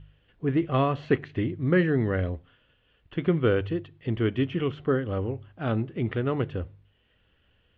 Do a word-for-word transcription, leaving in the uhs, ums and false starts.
with the R sixty measuring rail to convert it into a digital spirit level and inclinometer.